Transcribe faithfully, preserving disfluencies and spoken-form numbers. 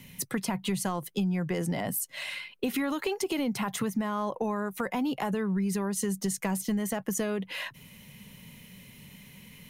protect yourself in your business. If you're looking to get in touch with Mel or for any other resources discussed in this episode,